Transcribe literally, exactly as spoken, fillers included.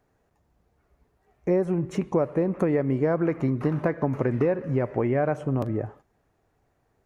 Es un chico atento y amigable que intenta comprender y apoyar a su novia.